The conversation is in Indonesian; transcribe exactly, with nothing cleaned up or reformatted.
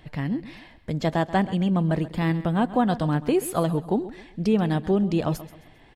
Kan, pencatatan ini memberikan pengakuan otomatis oleh hukum dimanapun di Australia.